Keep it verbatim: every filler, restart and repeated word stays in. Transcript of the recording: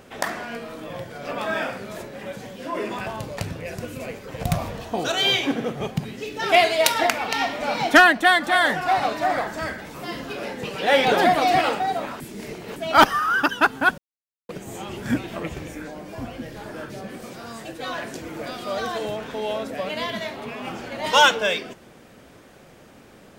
Turn, turn, turn. Turtle, turtle, turn. There you go. Turtle, turtle. Get out of there. Monte.